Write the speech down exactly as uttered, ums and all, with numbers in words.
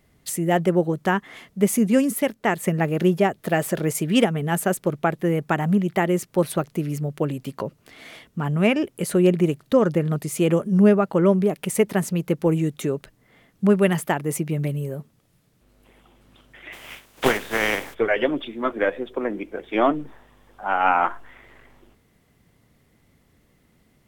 Universidad de Bogotá decidió insertarse en la guerrilla tras recibir amenazas por parte de paramilitares por su activismo político. Manuel es hoy el director del noticiero Nueva Colombia, que se transmite por YouTube. Muy buenas tardes y bienvenido. Pues, eh, Soraya, muchísimas gracias por la invitación. Ah,